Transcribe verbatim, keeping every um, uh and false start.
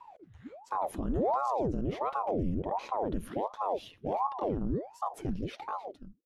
Seine Freundin hatte sich an seine Schulter gelehnt und schaute friedlich, während er sie zärtlich streichelte.